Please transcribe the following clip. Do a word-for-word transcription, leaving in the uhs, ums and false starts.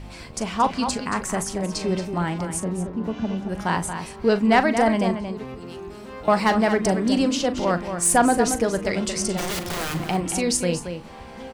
to help you to access your intuitive mind. And so we have people coming to the class who have never done an intuitive reading or have never done mediumship or some other skill that they're interested in. And seriously,